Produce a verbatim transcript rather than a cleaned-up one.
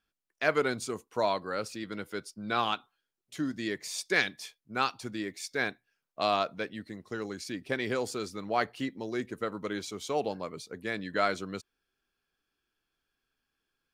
evidence of progress, even if it's not to the extent, not to the extent uh, that you can clearly see. Kenny Hill says, then why keep Malik if everybody is so sold on Levis? Again, you guys are missing.